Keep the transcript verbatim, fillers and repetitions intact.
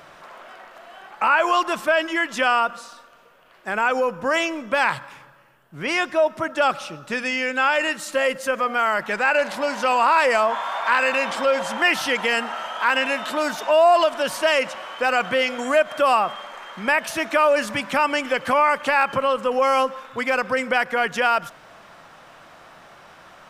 I will defend your jobs, and I will bring back vehicle production to the United States of America. That includes Ohio, and it includes Michigan, and it includes all of the states that are being ripped off. Mexico is becoming the car capital of the world. We got to bring back our jobs.